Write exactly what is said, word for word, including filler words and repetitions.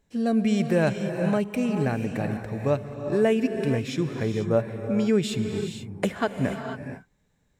ꯂꯝꯕꯤꯗ ꯃꯥꯏꯀꯩ ꯂꯥꯟꯅ ꯒꯥꯔꯤ ꯊꯧꯕ ꯂꯥꯏꯔꯤꯛ ꯂꯥꯏꯁꯨ ꯍꯩꯔꯕ ꯃꯤꯑꯣꯏꯁꯤꯡꯕꯨ ꯑꯩꯍꯥꯛꯅ